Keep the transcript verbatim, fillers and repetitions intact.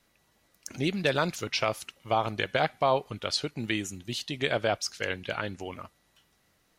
Neben der Landwirtschaft waren der Bergbau und das Hüttenwesen wichtige Erwerbsquellen der Einwohner.